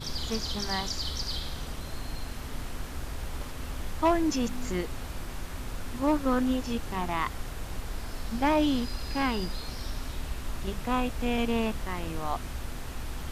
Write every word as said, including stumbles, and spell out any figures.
してきます。本日ごごにじからだいいっかい議会定例会を